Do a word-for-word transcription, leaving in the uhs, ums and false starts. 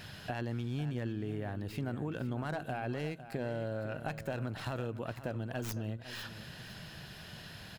إعلاميين يلي يعني فينا نقول إنه مرق عليك أكتر من حرب وأكتر من أزمة،